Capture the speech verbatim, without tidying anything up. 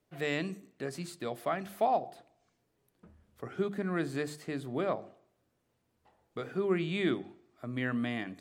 then does he still find fault? For who can resist his will? But who are you, a mere man,